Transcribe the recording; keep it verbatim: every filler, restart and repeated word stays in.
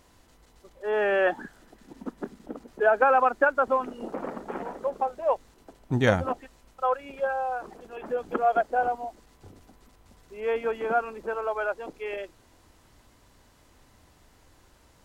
Eh, de acá a la parte alta son, son, son faldeos. Ya. Nos quitaron la orilla y nos hicieron que nos agacháramos. Y ellos llegaron y hicieron la operación que